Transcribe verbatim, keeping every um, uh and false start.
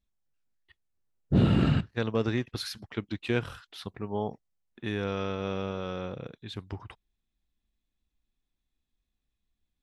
Real Madrid, parce que c'est mon club de cœur, tout simplement. Et, euh, et j'aime beaucoup trop.